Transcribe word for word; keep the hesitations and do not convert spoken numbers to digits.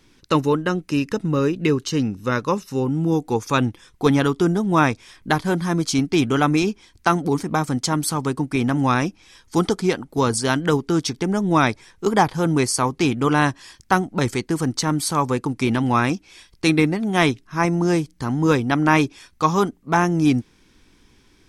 Tổng vốn đăng ký cấp mới, điều chỉnh và góp vốn mua cổ phần của nhà đầu tư nước ngoài đạt hơn hai mươi chín tỷ đô la Mỹ, tăng bốn phẩy ba phần trăm so với cùng kỳ năm ngoái. Vốn thực hiện của dự án đầu tư trực tiếp nước ngoài ước đạt hơn mười sáu tỷ đô la, tăng bảy phẩy bốn phần trăm so với cùng kỳ năm ngoái. Tính đến hết ngày hai mươi tháng mười năm nay, có hơn ba nghìn